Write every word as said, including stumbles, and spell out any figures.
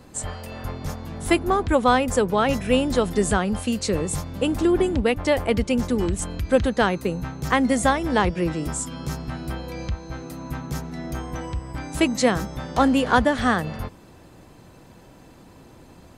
Figma provides a wide range of design features, including vector editing tools, prototyping, and design libraries. FigJam, on the other hand,